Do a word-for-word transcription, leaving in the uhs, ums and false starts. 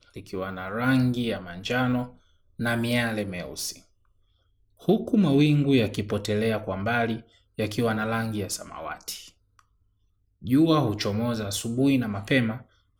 likiwa na rangi ya manjano na miale meusi, huku mawingu yakipotelea kwa mbali yakiwa na rangi ya samawati. Jua huchomoza asubuhi na mapema